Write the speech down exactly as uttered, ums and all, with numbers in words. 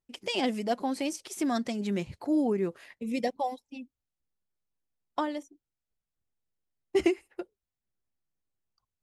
Que tem a vida consciente que se mantém de Mercúrio, vida consciente. Olha,